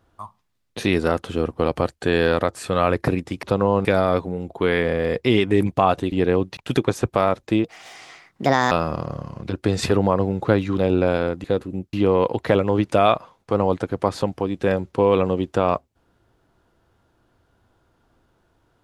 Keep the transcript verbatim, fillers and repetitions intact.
no? Sì, esatto, cioè per quella parte razionale, critica, non comunque ed empatica, dire, oddio, tutte queste parti Della... ah, del pensiero umano comunque aiuta nel dire, oddio, ok, la novità, poi una volta che passa un po' di tempo, la novità